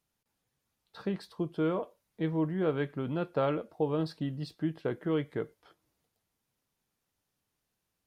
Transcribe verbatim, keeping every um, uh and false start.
Trick Strutter évolue avec le Natal, province qui y dispute la Currie Cup.